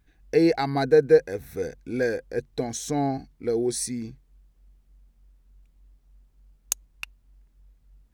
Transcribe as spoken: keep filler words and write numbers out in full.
eye amadede eve le etɔ̃ sɔŋ le wo si.